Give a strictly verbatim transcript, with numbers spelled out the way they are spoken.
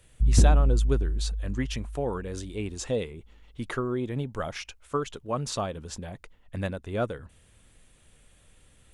He sat on his withers, and reaching forward as he ate his hay, he curried and he brushed, first at one side of his neck, and then at the other.